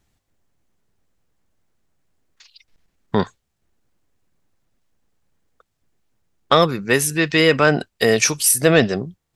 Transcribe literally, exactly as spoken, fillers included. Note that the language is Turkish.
Hı. Abi Bez Bebe'ye ben e, çok izlemedim.